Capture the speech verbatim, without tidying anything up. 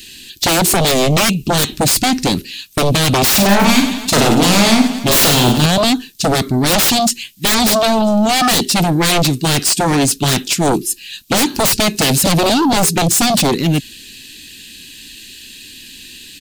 To offer a unique Black perspective, from Bobby Shmurda to The Wire, Michelle Obama to reparations, there's no limit to the range of Black stories, Black truths. Black perspectives have always been centered in the